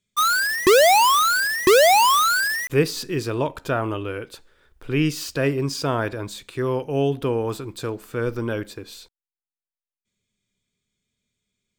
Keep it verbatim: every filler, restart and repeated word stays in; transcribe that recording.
This is a lockdown alert. Please stay inside and secure all doors until further notice.